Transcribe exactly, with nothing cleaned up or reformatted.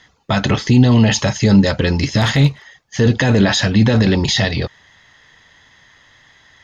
patrocina una estación de aprendizaje cerca de la salida del emisario.